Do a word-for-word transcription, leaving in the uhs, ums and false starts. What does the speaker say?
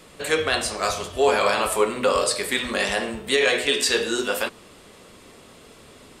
Købmanden, som Rasmus Brohave han har fundet og skal filme med, han virker ikke helt til at vide, hvad fanden